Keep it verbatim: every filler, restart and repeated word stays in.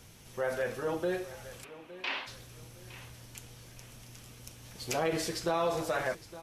Grab that drill bit. It's ninety-six dollars since I have